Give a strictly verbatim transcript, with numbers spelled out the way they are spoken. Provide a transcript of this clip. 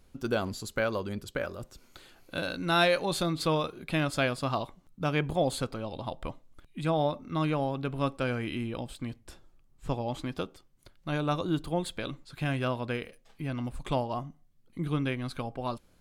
inte den så spelar du inte spelet. Uh, nej, och sen så kan jag säga så här. Där är bra sätt att göra det här på. Ja, när jag, det berättade jag i avsnitt, förra avsnittet. När jag lär ut rollspel så kan jag göra det genom att förklara grundegenskaper och allt.